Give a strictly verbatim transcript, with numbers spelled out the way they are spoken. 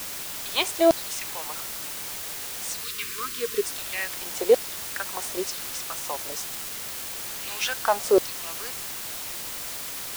Есть ли у насекомых? Сегодня многие представляют интеллект как мыслительную способность. Но уже к концу этой главы